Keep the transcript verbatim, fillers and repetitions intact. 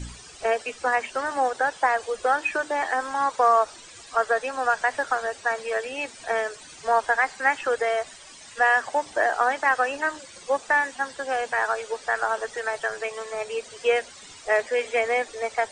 بیست و هشتم مرداد برگزار شده، اما با آزادی موقت خانم اسفندیاری موافقت نشده و خب آقای بقایی هم گفتن، همونطور که آقای بقایی گفتن و حالا توی مجامع بین‌المللی دیگه توی ژنو نشست